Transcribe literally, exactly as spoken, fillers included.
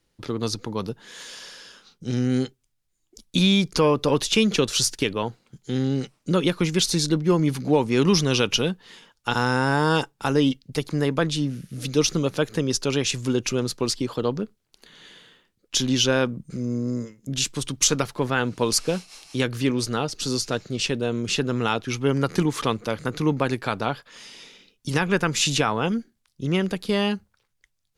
prognozy pogody. I to, to odcięcie od wszystkiego, no jakoś, wiesz, coś zrobiło mi w głowie, różne rzeczy, a, ale takim najbardziej widocznym efektem jest to, że ja się wyleczyłem z polskiej choroby, czyli że mm, gdzieś po prostu przedawkowałem Polskę, jak wielu z nas, przez ostatnie siedem lat. Już byłem na tylu frontach, na tylu barykadach i nagle tam siedziałem i miałem takie,